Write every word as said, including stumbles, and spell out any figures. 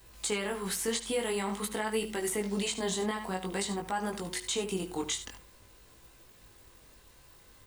Вчера в същия район пострада и петдесетгодишна жена, която беше нападната от четири кучета.